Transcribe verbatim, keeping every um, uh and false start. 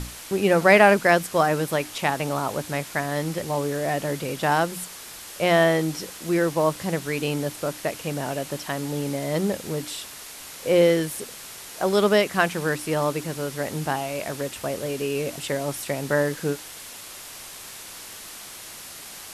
You know, right out of grad school, I was like chatting a lot with my friend while we were at our day jobs. And we were both kind of reading this book that came out at the time, Lean In, which is a little bit controversial because it was written by a rich white lady, Sheryl Strandberg, who